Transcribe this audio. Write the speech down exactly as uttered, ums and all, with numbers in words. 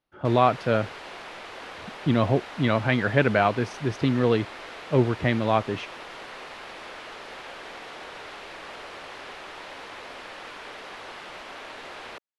a lot to, you know, ho you know, hang your head about. This this team really overcame a lot this year.